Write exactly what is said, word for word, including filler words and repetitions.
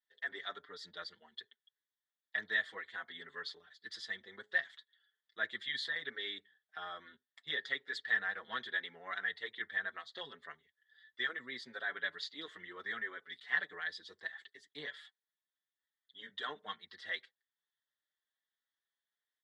and the other person doesn't want it. And therefore, it can't be universalized. It's the same thing with theft. Like if you say to me, um, here, take this pen, I don't want it anymore, and I take your pen, I've not stolen from you. The only reason that I would ever steal from you, or the only way it would be categorized as a theft, is if you don't want me to take